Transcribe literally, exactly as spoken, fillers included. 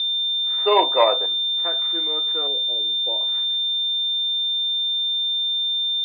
Soul Garden, Tatsumoto and Bosk.